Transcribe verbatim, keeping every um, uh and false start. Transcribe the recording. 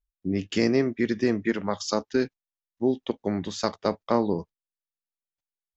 Мекенин бирден бир максаты — бул тукумду сактап калуу.